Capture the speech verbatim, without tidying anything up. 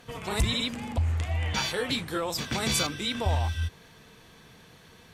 I heard you girls were playing some b-ball.